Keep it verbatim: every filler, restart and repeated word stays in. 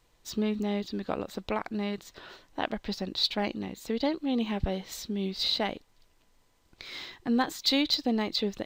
smooth nodes and we've got lots of black nodes that represent straight nodes. So we don't really have a smooth shape. And that's due to the nature of the